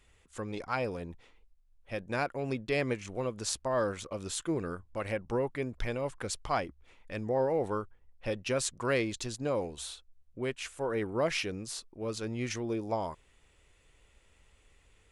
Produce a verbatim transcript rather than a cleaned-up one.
from the island had not only damaged one of the spars of the schooner, but had broken Panofka's pipe, and moreover had just grazed his nose, which for a Russian's was unusually long.